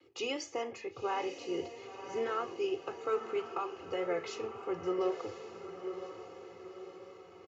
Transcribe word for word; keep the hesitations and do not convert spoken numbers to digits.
Geocentric latitude is not the appropriate up direction for the local